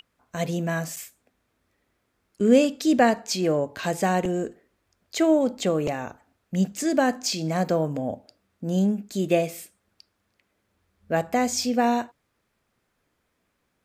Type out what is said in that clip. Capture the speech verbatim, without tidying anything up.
あります。植木鉢を飾る蝶々やミツバチなども人気です。私は